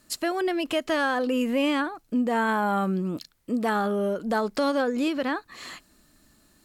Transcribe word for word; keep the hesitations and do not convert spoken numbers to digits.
Es veu una miqueta la idea de, del, del to del llibre